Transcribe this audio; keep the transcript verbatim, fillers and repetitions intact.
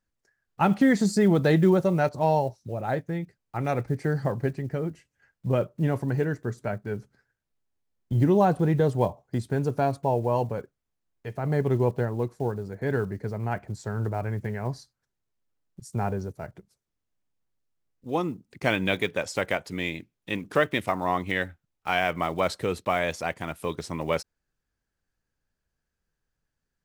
I'm curious to see what they do with them. That's all what I think. I'm not a pitcher or pitching coach, but, you know, from a hitter's perspective, utilize what he does well. He spins a fastball well, but if I'm able to go up there and look for it as a hitter because I'm not concerned about anything else, it's not as effective. One kind of nugget that stuck out to me, and correct me if I'm wrong here, I have my West Coast bias. I kind of focus on the West